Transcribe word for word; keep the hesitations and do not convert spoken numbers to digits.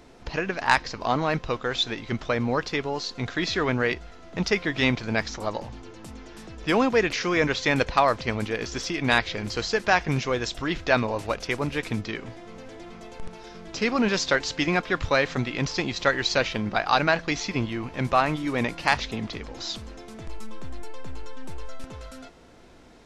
competitive acts of online poker so that you can play more tables, increase your win rate, and take your game to the next level. The only way to truly understand the power of Table Ninja is to see it in action, so sit back and enjoy this brief demo of what Table Ninja can do. Table Ninja starts speeding up your play from the instant you start your session by automatically seating you and buying you in at cash game tables.